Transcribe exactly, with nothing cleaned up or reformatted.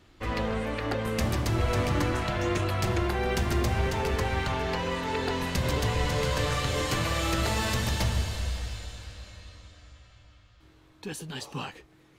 That's a nice bug.